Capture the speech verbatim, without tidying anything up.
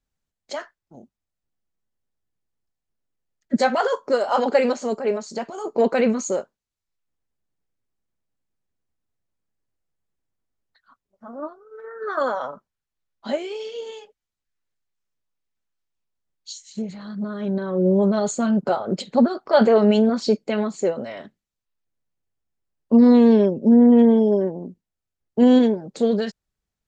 ジャ、ジャパドッグ、あ、わかります、わかります。ジャパドッグわかります。ああ、ええ、知らないな、オーナーさんか。ジャパドッグはでもみんな知ってますよね。うん、うん、うん、そうです。